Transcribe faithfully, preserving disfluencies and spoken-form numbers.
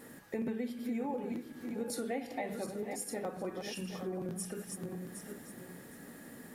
Im Bericht Fiori wird zu Recht ein Verbot des therapeutischen Klonens gefunden.